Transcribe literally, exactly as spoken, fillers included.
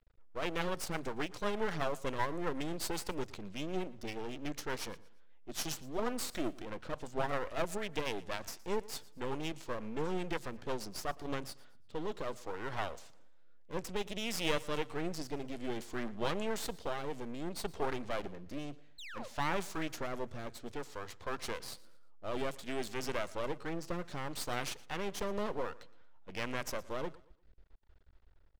Right now it's time to reclaim your health and arm your immune system with convenient daily nutrition. It's just one scoop in a cup of water every day. That's it. No need for a million different pills and supplements to look out for your health. And to make it easy, Athletic Greens is going to give you a free one-year supply of immune-supporting vitamin D and five free travel packs with your first purchase. All you have to do is visit athletic greens dot com slash N H L network. Again, that's athletic.